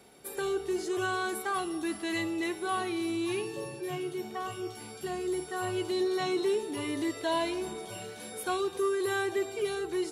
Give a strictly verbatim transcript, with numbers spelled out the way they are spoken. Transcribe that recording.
صوت جراس عم بترن بعيد، ليلة عيد ليلة عيد الليلة ليلة عيد، صوت ولادة يا